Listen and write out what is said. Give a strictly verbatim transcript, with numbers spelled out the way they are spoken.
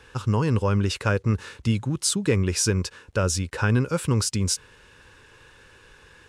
nach neuen Räumlichkeiten, die gut zugänglich sind, da sie keinen Öffnungsdienst